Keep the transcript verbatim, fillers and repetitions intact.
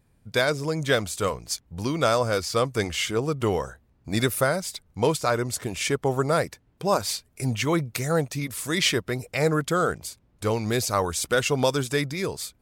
Dazzling gemstones. Blue Nile has something she'll adore. Need it fast? Most items can ship overnight. Plus, enjoy guaranteed free shipping and returns. Don't miss our special Mother's Day deals.